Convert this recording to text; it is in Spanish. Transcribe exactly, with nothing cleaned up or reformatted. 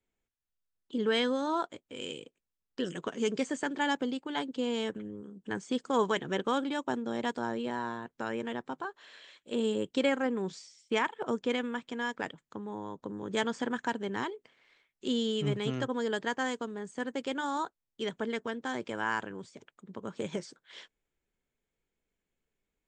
Y luego, eh, claro, cu- ¿en qué se centra la película? En que mm, Francisco, bueno, Bergoglio, cuando era todavía, todavía no era papa, eh, quiere renunciar o quiere más que nada, claro, como, como ya no ser más cardenal. Y Benedicto Ujú. como que lo trata de convencer de que no, y después le cuenta de que va a renunciar. Un poco que es eso.